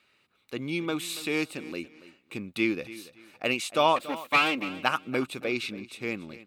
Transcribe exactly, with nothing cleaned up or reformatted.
then you most certainly can do this. And it starts with finding that motivation internally.